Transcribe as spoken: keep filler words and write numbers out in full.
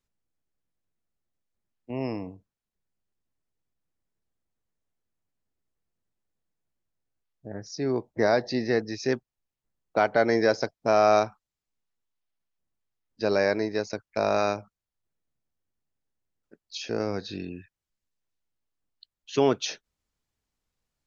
हम्म। ऐसी वो क्या चीज है जिसे काटा नहीं जा सकता, जलाया नहीं जा सकता? अच्छा जी। सोच।